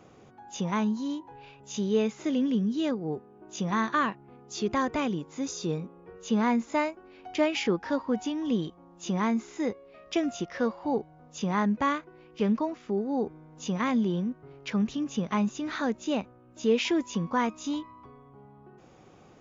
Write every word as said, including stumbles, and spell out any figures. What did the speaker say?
请按一，企业四零零业务，请按二，渠道代理咨询，请按三，专属客户经理，请按四，政企客户，请按八，人工服务，请按零，重听请按星号键，结束请挂机。